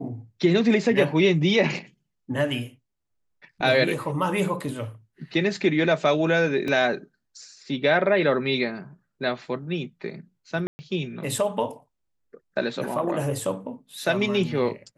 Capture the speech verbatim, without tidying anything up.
¿Quién utiliza Yahoo Na- hoy en día? nadie. A Los ver, viejos, más viejos que yo. ¿quién escribió la fábula de la cigarra y la hormiga? La Fornite. San Megino. Esopo, Dale, las somos a fábulas de probar. Esopo, San Samaniego. Minigio.